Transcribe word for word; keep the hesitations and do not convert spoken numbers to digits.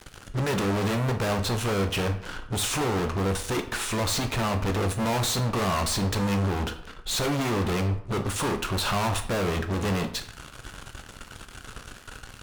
The middle within the belt of verdure was floored with a thick, flossy carpet of moss and grass intermingled, so yielding that the foot was half buried within it.